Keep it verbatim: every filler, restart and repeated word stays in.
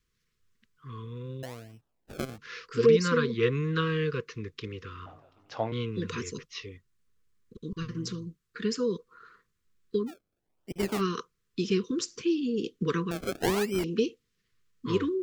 어. 우리나라 그래서 옛날 같은 느낌이다. 정이 어, 있는 게, 맞아. 그치? 어, 완전. 그래서 어, 내가 이게 홈스테이 뭐라고 할까? 에어비앤비? 어. 이런